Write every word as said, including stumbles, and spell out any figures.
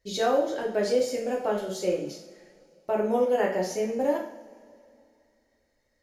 Dijous el pagès sembra pels ocells. Per molt gra que sembra,